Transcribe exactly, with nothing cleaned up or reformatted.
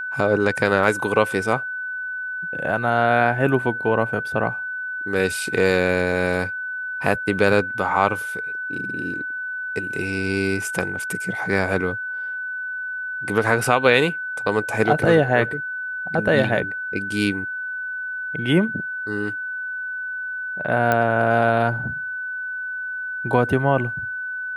هقول لك انا عايز جغرافيا صح. انا حلو في الجغرافيا بصراحة. ماشي أه... هات لي بلد بحرف ال الايه، استنى افتكر حاجة حلوة. اجيب لك حاجة صعبة يعني طالما انت حلو هات كده في اي الجغرافيا. حاجة. هات اي الجيم حاجة. الجيم. جيم. مم. آه... جواتيمالا.